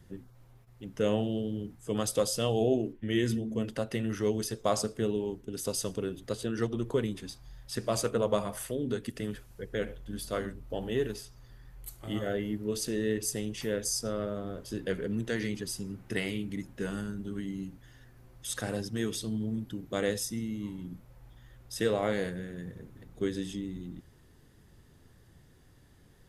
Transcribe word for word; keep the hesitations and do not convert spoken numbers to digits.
Então, foi uma situação, ou mesmo quando tá tendo jogo, e você passa pelo, pela estação, por exemplo, tá tendo jogo do Corinthians. Você passa pela Barra Funda, que tem é perto do estádio do Palmeiras, e Ah, aí você sente essa. É, é muita gente assim, no trem, gritando, e os caras, meu, são muito. Parece, sei lá, é, é coisa de